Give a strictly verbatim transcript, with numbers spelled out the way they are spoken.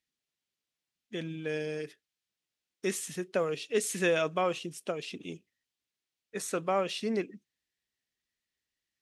ال اس ستة وعشرين اس أربعة وعشرين ستة وعشرين ايه اس أربعة وعشرين ال...